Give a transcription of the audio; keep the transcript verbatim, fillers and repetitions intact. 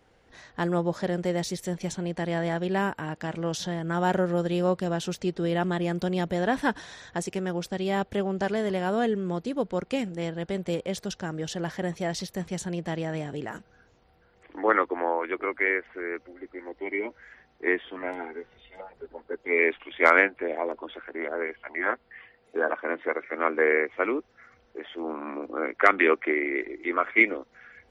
al nuevo gerente de Asistencia Sanitaria de Ávila, a Carlos Navarro Rodrigo, que va a sustituir a María Antonia Pedraza. Así que me gustaría preguntarle, delegado, el motivo, por qué de repente estos cambios en la Gerencia de Asistencia Sanitaria de Ávila. Bueno, como yo creo que es eh, público y notorio, es una decisión que compete exclusivamente a la Consejería de Sanidad y a la Gerencia Regional de Salud. Es un eh, cambio que imagino